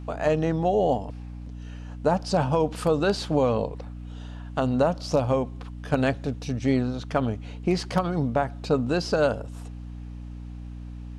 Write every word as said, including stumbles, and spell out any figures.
anymore. That's a hope for this world. And that's the hope connected to Jesus coming. He's coming back to this earth.